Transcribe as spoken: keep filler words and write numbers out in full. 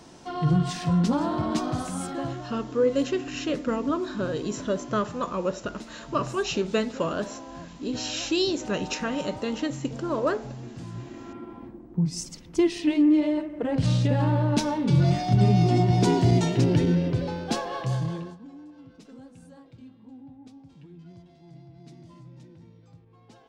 Her relationship problem her is her stuff, not our stuff. What for she vent for us? Is she is like trying attention seeker or what? Пусть в тишине прощальных минут